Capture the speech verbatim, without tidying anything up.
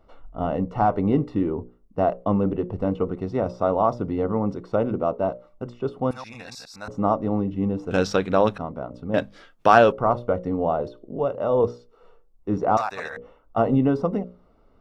uh, and tapping into that unlimited potential, because yeah, psilocybe, everyone's excited about that. That's just one genus, and that's not the only genus that has psychedelic compounds. So man, bioprospecting wise, what else is out there? Uh, and you know something